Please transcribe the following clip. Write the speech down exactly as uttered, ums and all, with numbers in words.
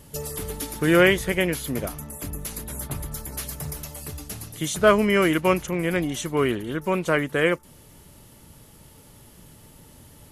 브이오에이 세계뉴스입니다. 기시다 후미오 일본 총리는 이십오일 일본 자위대의